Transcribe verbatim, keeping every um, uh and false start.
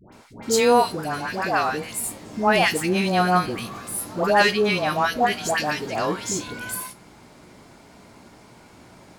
中央区の中川です。毎朝牛乳を飲んでいます。こだわり牛乳はまったりした感じが美味しいです。